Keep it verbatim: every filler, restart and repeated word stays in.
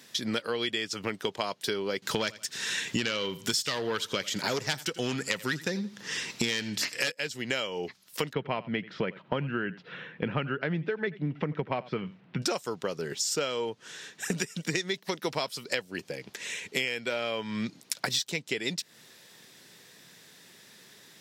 in the early days of Funko Pop to like collect, you know, the Star Wars collection, I would have to own everything. And as we know, Funko Pop makes like hundreds and hundreds. I mean, they're making Funko Pops of the Duffer Brothers. So they make Funko Pops of everything. And um, I just can't get into